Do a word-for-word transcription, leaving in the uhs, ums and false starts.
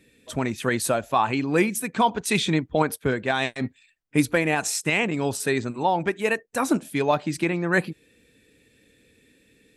twenty-three so far. He leads the competition in points per game. He's been outstanding all season long, but yet it doesn't feel like he's getting the recognition.